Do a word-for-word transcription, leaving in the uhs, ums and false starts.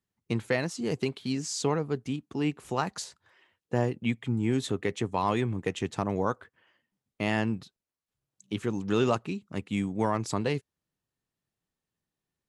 In fantasy, I think he's sort of a deep league flex that you can use. He'll get you volume. He'll get you a ton of work. And if you're really lucky, like you were on Sunday,